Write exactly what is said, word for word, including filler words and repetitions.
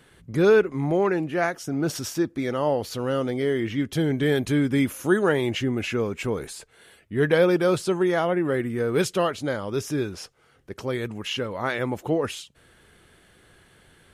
Good morning, Jackson, Mississippi, and all surrounding areas. You tuned in to the free-range human show of choice, your daily dose of reality radio. It starts now. This is the Clay Edwards Show. I am, of course,